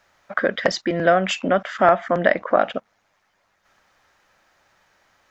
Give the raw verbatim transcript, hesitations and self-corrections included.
A rocket has been launched not far from the equator.